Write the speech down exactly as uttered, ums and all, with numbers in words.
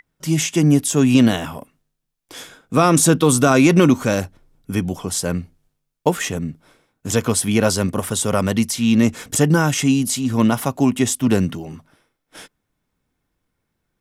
ještě něco jiného. Vám se to zdá jednoduché, vybuchl jsem. Ovšem, řekl s výrazem profesora medicíny, přednášejícího na fakultě studentům.